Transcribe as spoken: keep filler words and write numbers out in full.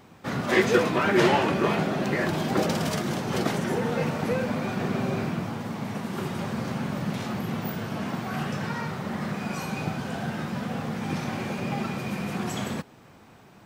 It's a mighty long drive, yes.